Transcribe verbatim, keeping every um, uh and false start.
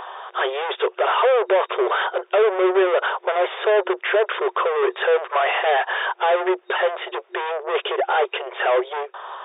I used up the whole bottle, and oh Marilla, when I saw the dreadful colour it turned my hair, I repented of being wicked, I can tell you.